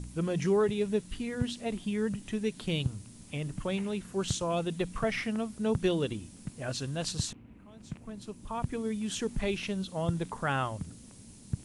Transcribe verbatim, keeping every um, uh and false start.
The majority of the peers adhered to the king, and plainly foresaw the depression of nobility as a necessary consequence of popular usurpations on the crown.